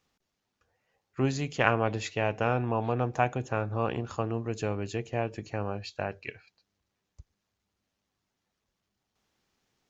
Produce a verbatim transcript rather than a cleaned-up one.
روزی که عملش کردن مامانم تک و تنها این خانوم رو جابجا کرد و کمرش درد گرفت.